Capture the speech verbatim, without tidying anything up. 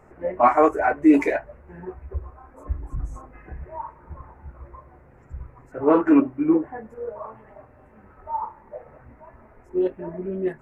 waxba caddeynka sarwaalkan blue